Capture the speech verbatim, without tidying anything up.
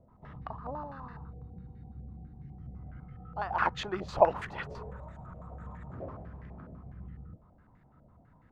Oh. I actually solved it.